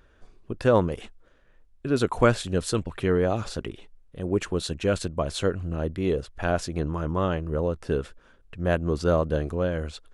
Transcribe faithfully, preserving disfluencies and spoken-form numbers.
But tell me, it is a question of simple curiosity, and which was suggested by certain ideas passing in my mind relative to Mademoiselle Danglars.